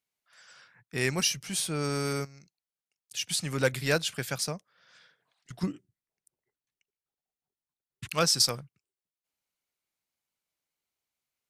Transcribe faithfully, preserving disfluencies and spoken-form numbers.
Et moi, je suis plus, hem, je suis plus au niveau de la grillade, je préfère ça. Du coup ouais, c'est ça, ouais.